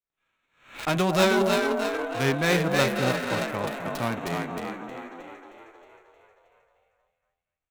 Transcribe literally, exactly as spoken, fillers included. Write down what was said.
And although they may have left that podcast for the time being,